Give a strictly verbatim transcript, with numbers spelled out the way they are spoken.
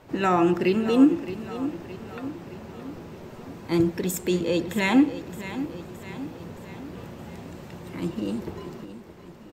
long green bean and crispy eggplant right here.